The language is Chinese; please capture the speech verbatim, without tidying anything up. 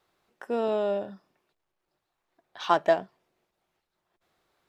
个好的。